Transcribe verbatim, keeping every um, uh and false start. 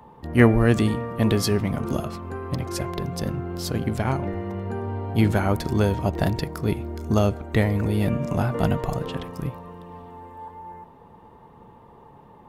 You're worthy and deserving of love and acceptance, and so you vow. You vow to live authentically, love daringly, and laugh unapologetically.